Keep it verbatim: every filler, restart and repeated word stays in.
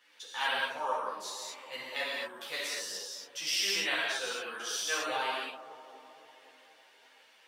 Adam Horowitz and Edward Kitsis to shoot an episode where Snow White